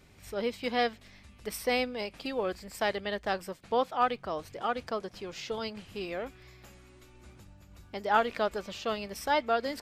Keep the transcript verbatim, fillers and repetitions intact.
So if you have the same uh, keywords inside the meta tags of both articles, the article that you're showing here and the article that are showing in the sidebar, then it's